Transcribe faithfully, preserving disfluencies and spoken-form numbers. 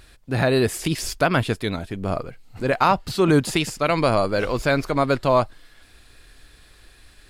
Det här är det sista Manchester United behöver. Det är det absolut sista de behöver. Och sen ska man väl ta